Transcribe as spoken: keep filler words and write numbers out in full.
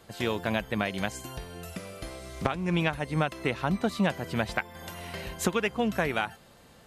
話を伺ってまいります。番組が始まって半年が経ちました。そこで今回は